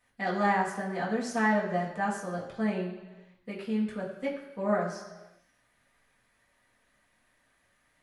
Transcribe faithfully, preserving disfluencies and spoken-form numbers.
At last, on the other side of that desolate plain, they came to a thick forest.